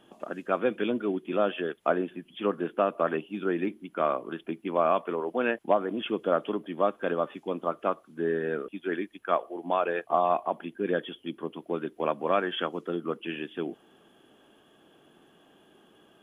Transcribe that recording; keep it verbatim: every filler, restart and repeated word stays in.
Adică avem pe lângă utilaje ale instituțiilor de stat, ale Hidroelectrica, respectiv a Apelor Române, va veni și operatorul privat care va fi contractat de Hidroelectrica urmare a aplicării acestui protocol de colaborare și a hotărârilor C J S U.